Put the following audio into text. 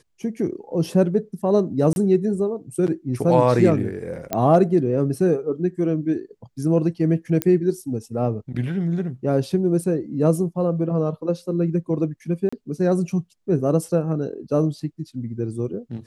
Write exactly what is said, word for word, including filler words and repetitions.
Çünkü o şerbetli falan yazın yediğin zaman bu sefer Çok insan ağır içi yanıyor. geliyor ya. Ağır geliyor. Ya mesela örnek veriyorum, bir bak bizim oradaki yemek künefeyi bilirsin mesela abi. Bilirim bilirim. Ya şimdi mesela yazın falan böyle hani arkadaşlarla gidip orada bir künefe yemek. Mesela yazın çok gitmez. Ara sıra hani canımız çektiği için bir gideriz oraya. Hı.